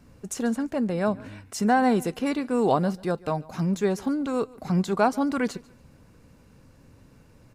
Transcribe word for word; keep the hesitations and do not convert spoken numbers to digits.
치른 상태인데요. 지난해 이제 K리그 일에서 뛰었던 광주의 선두, 광주가 선두를 지